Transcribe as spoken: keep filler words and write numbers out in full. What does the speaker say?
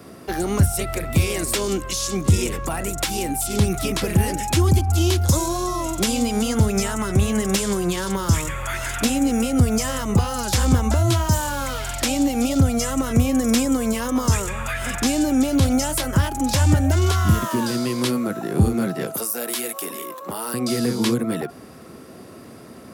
Секірген соның ішінде бар екен сенің кемпірін Юдик дейді Мені мен ойнама, мені мен ойнама Мені мен ойнам, бала жаман бала Мені мен ойнама, мені мен ойнама Мені мен ойнасан артын жамандама Еркелемем өмірде, өмірде қыздар еркелейді Маған келіп өрмелеп